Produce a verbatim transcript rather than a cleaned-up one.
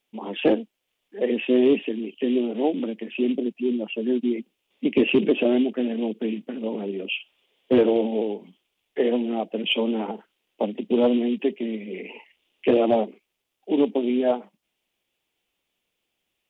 vamos a hacer. Ese es el misterio del hombre, que siempre tiende a hacer el bien y que siempre sabemos que debemos pedir perdón a Dios. Pero era una persona particularmente que, que daba, uno podía